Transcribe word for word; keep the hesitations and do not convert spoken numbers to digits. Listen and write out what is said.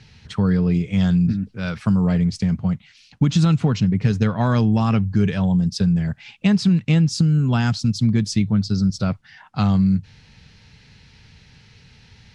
and mm-hmm. uh, from a writing standpoint, which is unfortunate because there are a lot of good elements in there and some and some laughs and some good sequences and stuff. Um,